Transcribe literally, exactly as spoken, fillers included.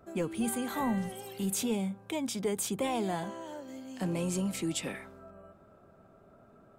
有 P C Home， 一切更值得期待了。Amazing future。